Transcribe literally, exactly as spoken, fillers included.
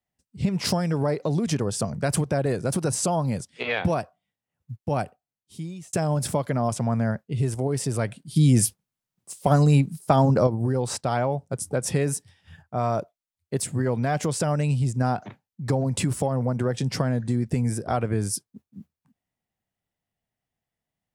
him trying to write a Luchador song. That's what that is. That's what that song is. Yeah. But, but he sounds fucking awesome on there. His voice is like, he's finally found a real style. That's, that's his, uh, it's real natural sounding. He's not going too far in one direction, trying to do things out of his